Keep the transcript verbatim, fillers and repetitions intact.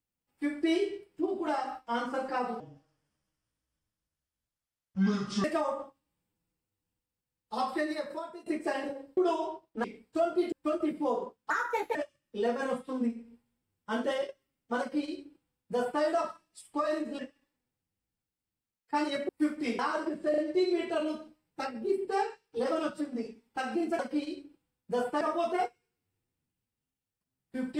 Fifty two కూడా answer కాదు. Option A forty six and ఇప్పుడు ట్వంటీ ట్వంటీ ఫోర్ లెవెన్ వస్తుంది. అంటే మనకి the side of square is కానీ ఫిఫ్టీ నాలుగు సెంటీమీటర్లు తగ్గిస్తే లెవెన్ వచ్చింది. తగ్గించడానికి ద సైడ్ పోతే ఫిఫ్టీ